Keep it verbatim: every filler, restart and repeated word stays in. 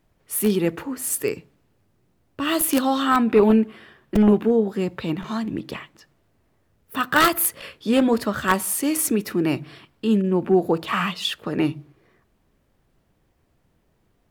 زیر پوسته. بعضی ها هم به اون نبوغ پنهان میگن. فقط یه متخصص میتونه این نبوغ رو کشف کنه.